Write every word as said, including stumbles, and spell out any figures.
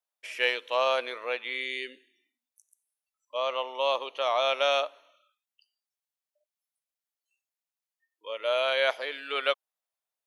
الشيطان الرجيم. قال الله تعالى: ولا يحل لكم